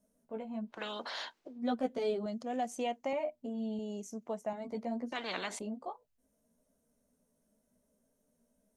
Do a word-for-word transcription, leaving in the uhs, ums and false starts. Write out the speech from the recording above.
Por ejemplo, lo que te digo, entro a las siete y supuestamente tengo que salir a las cinco.